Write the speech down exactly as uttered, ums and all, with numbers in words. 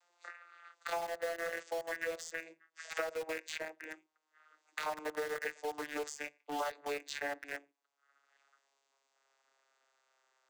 Conor McGregor, former U F C featherweight champion. Conor McGregor, former U F C lightweight champion.